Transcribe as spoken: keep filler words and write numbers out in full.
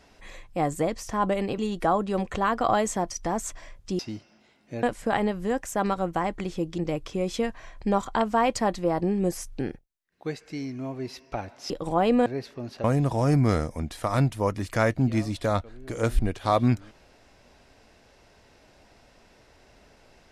Er selbst habe in Evangelii Gaudium klar geäußert, dass die für eine wirksamere weibliche in der Kirche noch erweitert werden müssten. Die Räume, neuen Räume und Verantwortlichkeiten, die sich da geöffnet haben,